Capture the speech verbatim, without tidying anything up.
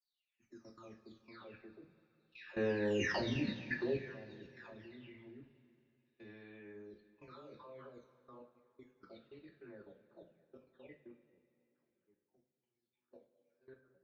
Eee, kendini şey, yani kendini dinleyip, eee, sonra hala